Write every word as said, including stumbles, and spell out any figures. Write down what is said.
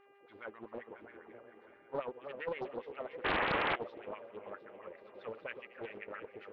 Well, the really is not the marketplace, so it's actually creating an artificial